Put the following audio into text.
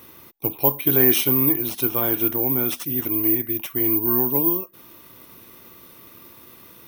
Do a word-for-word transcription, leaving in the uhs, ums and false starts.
The population is divided almost evenly between rural